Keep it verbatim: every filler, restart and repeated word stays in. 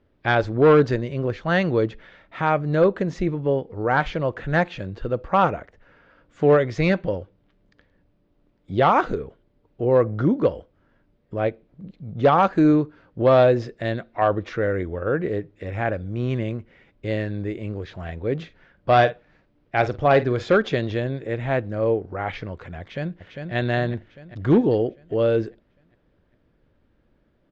as words in the English language have no conceivable rational connection to the product. For example, Yahoo or Google. Like Yahoo was an arbitrary word. It, it had a meaning in the English language, but as applied to a search engine, it had no rational connection. And then Google was